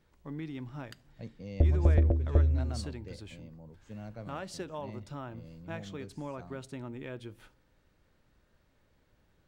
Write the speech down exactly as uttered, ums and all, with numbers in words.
or medium height. Either way, I recommend the sitting position. Now, I sit all of the time. Actually, it's more like resting on the edge of